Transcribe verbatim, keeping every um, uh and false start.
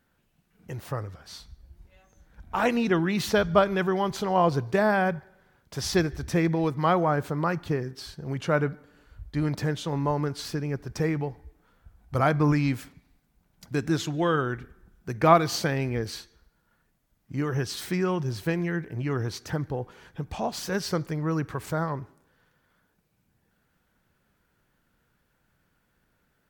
in front of us. I need a reset button every once in a while as a dad to sit at the table with my wife and my kids, and we try to do intentional moments sitting at the table. But I believe that this word that God is saying is, you are his field, his vineyard, and you are his temple. And Paul says something really profound.